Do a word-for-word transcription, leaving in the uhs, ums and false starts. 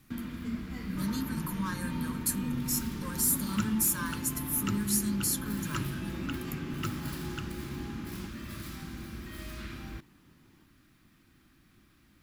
Many require no tools or a standard-sized Frierson screwdriver.